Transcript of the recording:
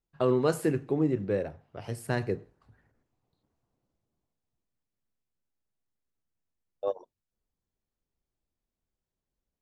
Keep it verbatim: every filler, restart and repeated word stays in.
او الممثل الكوميدي البارع، بحسها كده. اه.